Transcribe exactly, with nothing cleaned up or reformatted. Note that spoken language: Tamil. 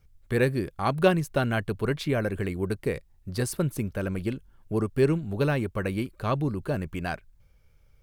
பிறகு ஆப்கானிஸ்தான் நாட்டு புரட்சியாளர்களை ஒடுக்க ஜஸ்வந்த் சிங் தலைமையில் ஒரு பெரும் முகலாயப் படையை காபூலுக்கு அனுப்பினார்.